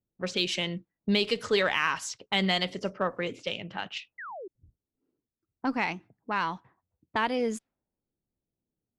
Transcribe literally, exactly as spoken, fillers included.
conversation, make a clear ask, and then if it's appropriate, stay in touch. Okay. Wow. That is